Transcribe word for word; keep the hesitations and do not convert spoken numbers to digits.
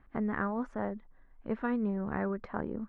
And the owl said, "If I knew, I would tell you."